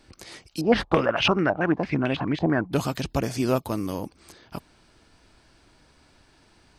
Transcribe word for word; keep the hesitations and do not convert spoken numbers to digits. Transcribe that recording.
Y esto de las ondas gravitacionales a mí se me antoja que es parecido a cuando... A